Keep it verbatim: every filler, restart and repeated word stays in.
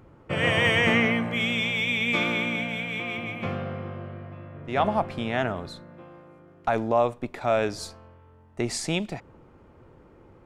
The Yamaha pianos I love because they seem to